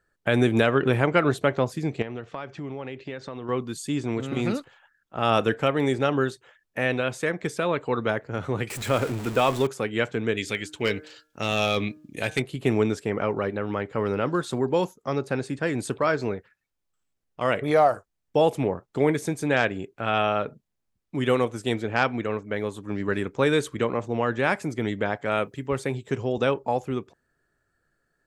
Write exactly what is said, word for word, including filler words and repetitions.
And they've never, they haven't gotten respect all season, Cam. They're five two and one A T S on the road this season, which mm-hmm. means uh, they're covering these numbers. And uh, Sam Cassell at quarterback, uh, like the Dobbs looks like, you have to admit, he's like his twin. Um, I think he can win this game outright, never mind covering the numbers. So we're both on the Tennessee Titans, surprisingly. All right. We are. Baltimore, going to Cincinnati. Uh, we don't know if this game's going to happen. We don't know if the Bengals are going to be ready to play this. We don't know if Lamar Jackson's going to be back. Uh, people are saying he could hold out all through the